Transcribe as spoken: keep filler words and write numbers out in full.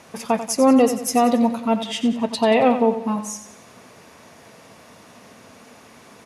Fraktion der Sozialdemokratischen Partei Europas.